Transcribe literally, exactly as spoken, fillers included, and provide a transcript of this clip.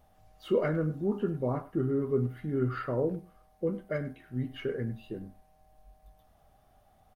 Zu einem guten Bad gehören viel Schaum und ein Quietscheentchen.